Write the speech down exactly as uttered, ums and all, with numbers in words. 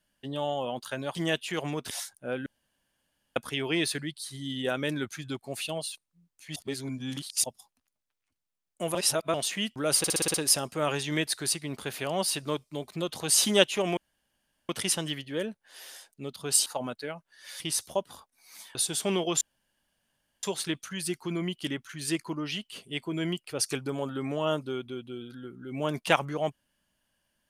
enseignant, entraîneur, signature, motrice, euh, le, a priori, est celui qui amène le plus de confiance, puis une liste propre. On va ça ensuite. Là, c'est un peu un résumé de ce que c'est qu'une préférence. C'est notre, donc notre signature motrice individuelle, notre formateur, motrice propre. Ce sont nos ressources les plus économiques et les plus écologiques. Économiques parce qu'elles demandent le moins de, de, de, le, le moins de carburant